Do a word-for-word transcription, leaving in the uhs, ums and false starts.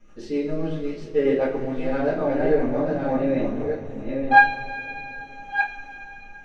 Sí, no, sí, eh, la comunidad ahora, ¿no?